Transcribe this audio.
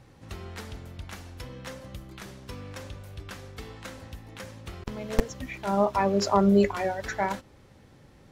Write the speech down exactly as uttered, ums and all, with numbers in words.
My name is Michelle. I was on the I R track.